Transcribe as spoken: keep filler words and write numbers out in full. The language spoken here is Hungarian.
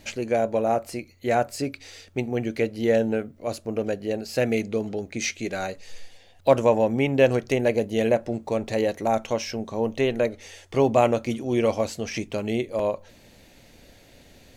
ligában látszik, játszik, mint mondjuk egy ilyen, azt mondom, egy ilyen szemétdombon kis király. Adva van minden, hogy tényleg egy ilyen lepukkant helyet láthassunk, ahol tényleg próbálnak így újra hasznosítani a